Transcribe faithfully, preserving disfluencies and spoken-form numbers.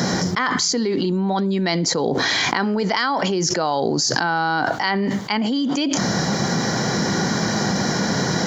absolutely monumental, and without his goals, uh, and and he did.